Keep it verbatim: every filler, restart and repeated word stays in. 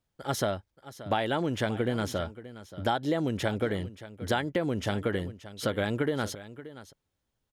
आसा, बायलां मनशांकडेन आसा, दादल्या मनशांकडेन, जाणट्या मनशांकडेन, सगळ्यांकडेन आसा.